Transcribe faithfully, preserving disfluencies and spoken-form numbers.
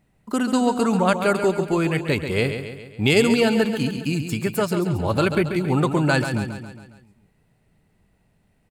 ఒకరితో ఒకరు మాట్లాడుకోకపోయినట్టయితే నేను మీ అందరికీ ఈ చికిత్స అసలు మొదలుపెట్టి ఉండకుండాల్సింది.